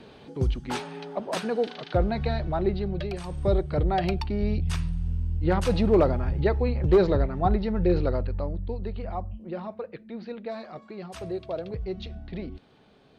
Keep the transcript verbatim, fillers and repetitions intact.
हो चुकी है। अब अपने को करना क्या है, मान लीजिए मुझे यहाँ पर करना है कि यहाँ पर जीरो लगाना है या कोई डेज लगाना है। मान लीजिए मैं डेज लगा देता हूँ, तो देखिए आप यहाँ पर एक्टिव सेल क्या है आपके यहाँ पर देख पा रहे होंगे एच थ्री